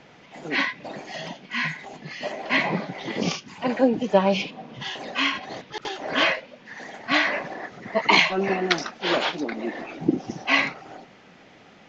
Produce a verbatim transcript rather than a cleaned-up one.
I'm going to die.